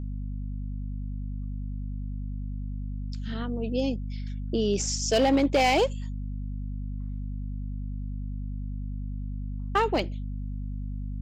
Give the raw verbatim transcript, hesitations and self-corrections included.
Ah, muy bien. ¿Y solamente a él? Ah, bueno.